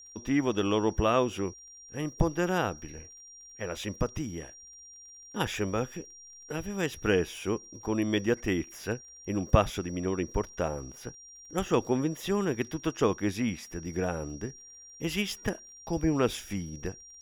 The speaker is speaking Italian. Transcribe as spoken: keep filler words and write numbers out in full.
Il motivo del loro plauso è imponderabile, è la simpatia. Aschenbach aveva espresso con immediatezza, in un passo di minore importanza, la sua convinzione che tutto ciò che esiste di grande esista come una sfida